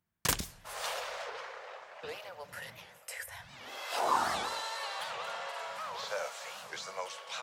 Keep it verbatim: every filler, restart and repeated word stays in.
Lena will put an end to them. Seth is the most